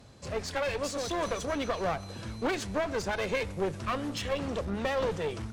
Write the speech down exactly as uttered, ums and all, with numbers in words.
Excalibur, it was the sword, that's one you got right. Which brothers had a hit with Unchained Melody?